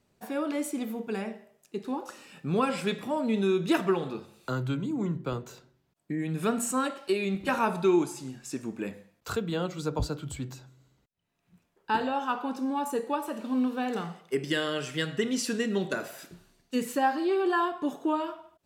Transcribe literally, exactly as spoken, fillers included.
Café au lait, s'il vous plaît. Et toi? Moi, je vais prendre une bière blonde. Un demi ou une pinte? Une vingt-cinq et une carafe d'eau aussi, s'il vous plaît. Très bien, je vous apporte ça tout de suite. Alors, raconte-moi, c'est quoi cette grande nouvelle? Eh bien, je viens de démissionner de mon taf. T'es sérieux là? Pourquoi?